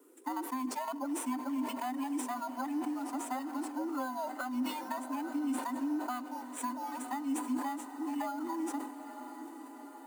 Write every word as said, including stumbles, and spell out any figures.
A la fecha la policía política ha realizado cuarenta y dos asaltos con robo a viviendas de activistas de impacto, según estadísticas de la organización.